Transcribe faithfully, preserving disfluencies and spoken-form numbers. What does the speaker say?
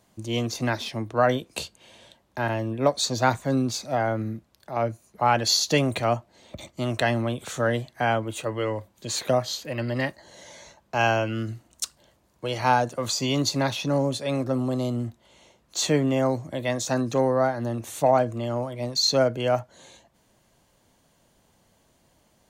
the international break, and lots has happened. Um, I've I had a stinker in game week three, uh, which I will discuss in a minute. Um, we had obviously internationals, England winning two nil against Andorra and then five nil against Serbia.